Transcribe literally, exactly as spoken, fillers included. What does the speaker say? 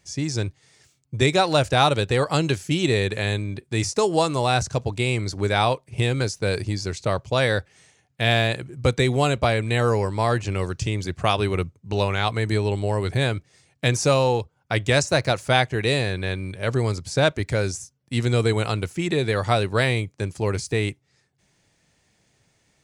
season. They got left out of it. They were undefeated, and they still won the last couple games without him as the he's their star player. Uh, but they won it by a narrower margin over teams they probably would have blown out maybe a little more with him. And so I guess that got factored in, and everyone's upset because even though they went undefeated, they were highly ranked, then Florida State